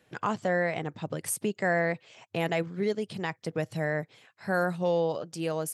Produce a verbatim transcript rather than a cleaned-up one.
an author and a public speaker, and I really connected with her. Her whole deal is